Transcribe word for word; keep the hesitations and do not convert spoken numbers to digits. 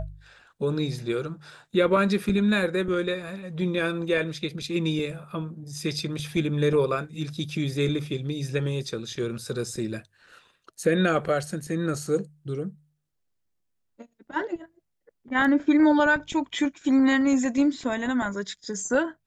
Onu izliyorum. Yabancı filmlerde böyle e, dünyanın gelmiş geçmiş en iyi am- seçilmiş filmleri olan ilk iki yüz elli filmi izlemeye çalışıyorum sırasıyla. Sen ne yaparsın? Senin nasıl durum? Ben de yani film olarak çok Türk filmlerini izlediğim söylenemez açıkçası.